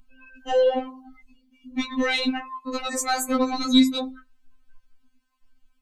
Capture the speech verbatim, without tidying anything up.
Big brain, con las más de los listos.